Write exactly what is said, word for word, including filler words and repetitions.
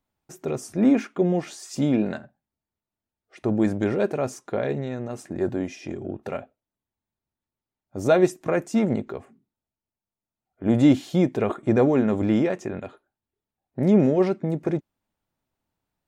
быстро, слишком уж сильно, чтобы избежать раскаяния на следующее утро. Зависть противников, людей хитрых и довольно влиятельных, не может не прийти